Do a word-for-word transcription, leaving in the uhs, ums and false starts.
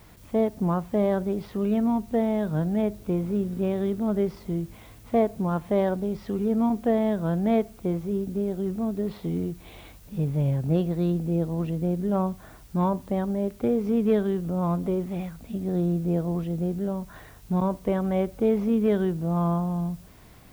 Faites-moi faire des souliers, mon père, mettez-y des rubans dessus. Faites-moi faire des souliers, mon père, mettez-y des rubans dessus. Des verts, des gris, des rouges et des blancs, mon père, mettez-y des rubans. Des verts, des gris, des rouges et des blancs, mon père, mettez-y des rubans.